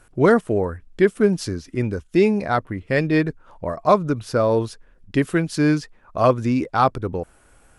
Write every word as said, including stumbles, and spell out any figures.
Wherefore, differences in the thing apprehended are of themselves differences of the appetible.